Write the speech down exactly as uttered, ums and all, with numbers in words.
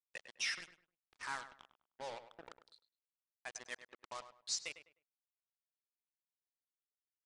that treat paramount law courts as in every Department of State.